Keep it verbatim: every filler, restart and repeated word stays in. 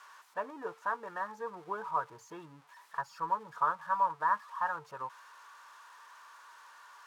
ولی لطفاً به محض وقوع حادثه‌ای از شما میخوان همان وقت هر آنچه رو